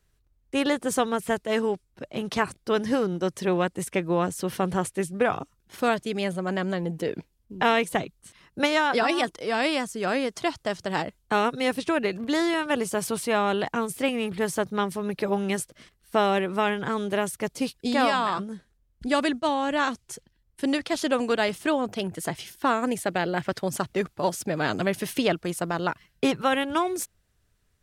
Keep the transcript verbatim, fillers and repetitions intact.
Det är lite som att sätta ihop en katt och en hund och tro att det ska gå så fantastiskt bra. För att gemensamma nämnaren är du. Ja, exakt. Men jag, jag, är helt, jag, är, alltså, jag är trött efter det här. Ja, men jag förstår det. Det blir ju en väldigt så här, social ansträngning plus att man får mycket ångest för vad den andra ska tycka ja. om en. Jag vill bara att... För nu kanske de går därifrån och tänkte så här, fy fan Isabella för att hon satte upp oss med varandra. Vad är det för fel på Isabella? I, var det någon